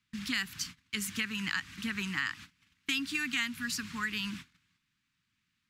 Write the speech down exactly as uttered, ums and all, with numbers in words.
gift is giving that. Giving that. Thank you again for supporting